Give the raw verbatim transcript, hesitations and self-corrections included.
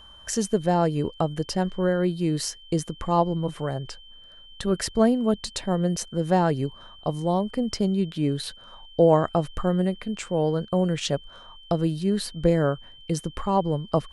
X is the value of the temporary use is the problem of rent. To explain what determines the value of long-continued use or of permanent control and ownership of a use bearer is the problem of